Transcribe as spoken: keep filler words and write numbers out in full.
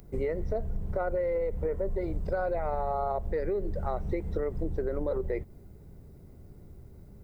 care prevede intrarea pe rând a sectorilor în funcție de numărul de